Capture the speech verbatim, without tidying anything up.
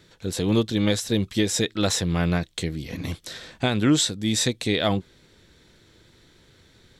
el segundo trimestre empiece la semana que viene. Andrews dice que aunque